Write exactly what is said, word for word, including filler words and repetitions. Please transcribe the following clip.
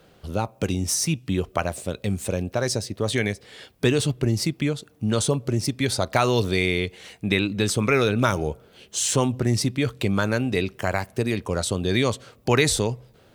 Nos da principios para enfrentar esas situaciones, pero esos principios no son principios sacados de, del, del sombrero del mago. Son principios que emanan del carácter y el corazón de Dios. Por eso,